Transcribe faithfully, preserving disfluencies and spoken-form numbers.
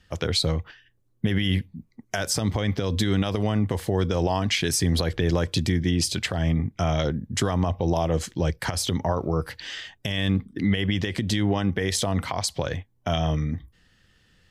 out there. So maybe at some point they'll do another one before the launch. It seems like they like to do these to try and uh, drum up a lot of like custom artwork, and maybe they could do one based on cosplay. Um,